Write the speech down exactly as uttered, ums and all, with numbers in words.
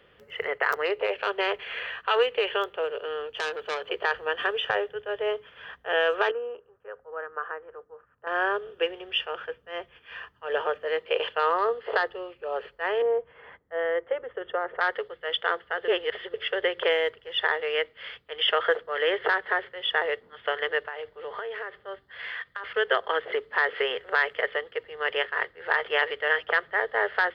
شده دمای تهرانه. هوای تهران تا چند روز آتی تقریبا همین شرایطو داره، ولی اینکه غبار محلی رو گفتم، ببینیم شاخص حال حاضر تهران صد و یازده، طی بیست و چهار ساعت گذشته هم صد و یک شده که دیگه شرایط، یعنی شاخص بالای صد هست، شرایط مسالمه برای گروه های حساس، افراد آسیب پذیر و کسانی که بیماری قلبی و ریوی دارن کمتر در فصل